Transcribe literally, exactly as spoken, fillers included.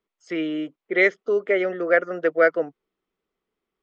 Si crees tú que hay un lugar donde pueda com-